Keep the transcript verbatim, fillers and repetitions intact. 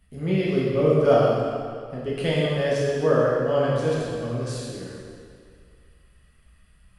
Immediately both died, and became, as it were, non-existent on this sphere.